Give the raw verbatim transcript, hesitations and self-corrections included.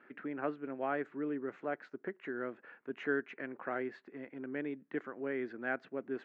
between husband and wife really reflects the picture of the church and Christ in, in many different ways, and that's what this